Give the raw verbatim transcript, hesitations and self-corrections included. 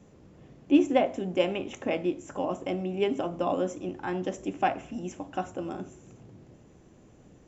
this led to damaged credit scores and millions of dollars in unjustified fees for customers